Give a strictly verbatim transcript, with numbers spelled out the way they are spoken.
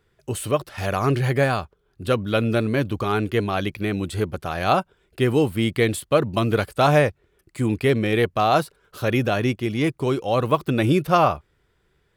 اس وقت حیران رہ گیا جب لندن میں دکان کے مالک نے مجھے بتایا کہ وہ ویک اینڈز پر بند رکھتا ہے کیونکہ میرے پاس خریداری کے لیے کوئی اور وقت نہیں تھا۔